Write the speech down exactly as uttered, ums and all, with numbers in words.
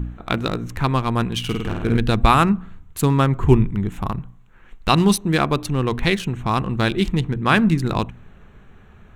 also als Kameramann in Stuttgart, bin mit der Bahn zu meinem Kunden gefahren. Dann mussten wir aber zu einer Location fahren und weil ich nicht mit meinem Dieselauto